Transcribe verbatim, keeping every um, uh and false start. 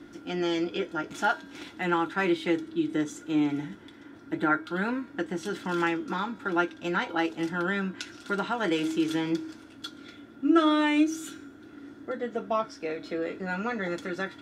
and then it lights up. And I'll try to show you this in a dark room, but this is for my mom for like a nightlight in her room for the holiday season. Nice! Where did the box go to it? Because I'm wondering if there's extra